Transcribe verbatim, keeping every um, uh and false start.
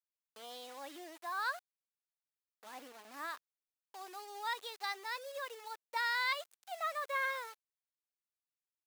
礼を言うぞ。我はな、このお揚げが何よりも大好きなのだ。